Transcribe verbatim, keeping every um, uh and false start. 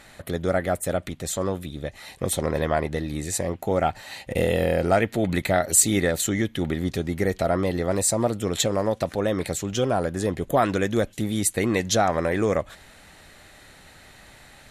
Le due ragazze rapite sono vive, non sono nelle mani dell'ISIS. E ancora eh, la Repubblica Siria, su YouTube il video di Greta Ramelli e Vanessa Marzullo. C'è una nota polemica sul giornale, ad esempio, quando le due attiviste inneggiavano ai loro